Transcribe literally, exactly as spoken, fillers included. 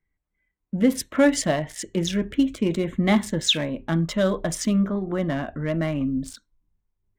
This process is repeated if necessary until a single winner remains.